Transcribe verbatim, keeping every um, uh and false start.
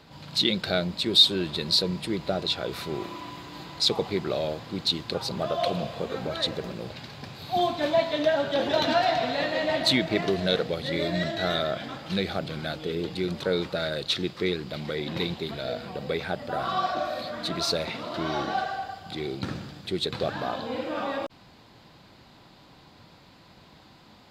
健康就是人生最大的财富สุขภาพល្អគឺជាទ្រព្យសម្បត្តិដ៏ធំបំផុតរបស់ជីវិតមនុស្សជីវភាពរស់នៅរបស់យើងមិនថានៅហត់យ៉ាងណាទេយើងត្រូវតែឆ្លៀតពេលដើម្បីលេងកីឡាដើម្បីហាត់ប្រាណជាពិសេសគឺយើងជួយចិត្តទាត់បាល់